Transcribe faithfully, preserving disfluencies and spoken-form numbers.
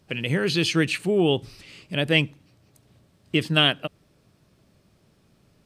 And here's this rich fool, and I think, if not